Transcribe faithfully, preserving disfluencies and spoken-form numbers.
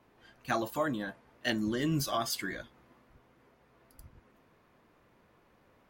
California, and Linz, Austria.